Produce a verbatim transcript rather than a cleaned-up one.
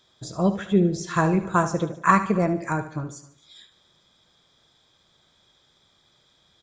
all produce highly positive academic outcomes.